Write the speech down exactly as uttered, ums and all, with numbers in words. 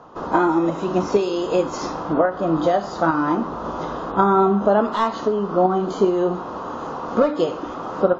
Um, if you can see, it's working just fine. Um, but I'm actually going to brick it for the